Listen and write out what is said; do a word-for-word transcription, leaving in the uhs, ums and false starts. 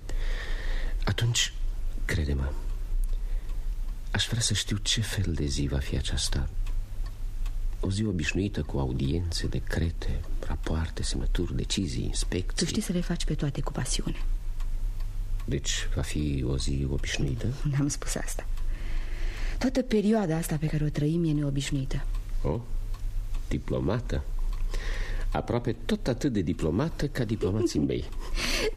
Atunci, crede-mă, aș vrea să știu ce fel de zi va fi aceasta. O zi obișnuită cu audiențe, decrete, rapoarte, semnături, decizii, inspecții. Tu știi să le faci pe toate cu pasiune. Deci va fi o zi obișnuită? N-am spus asta. Toată perioada asta pe care o trăim e neobișnuită. Oh, diplomată. Aproape tot atât de diplomată ca diplomații mei.